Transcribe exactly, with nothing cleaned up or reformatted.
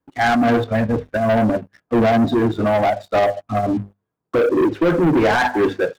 cameras, and the film, and the lenses, and all that stuff. Um, but it's working with the actors that's